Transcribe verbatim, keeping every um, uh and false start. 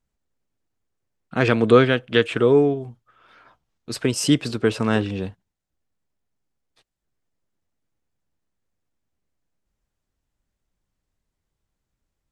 Ah, já mudou, já, já tirou os princípios do personagem já.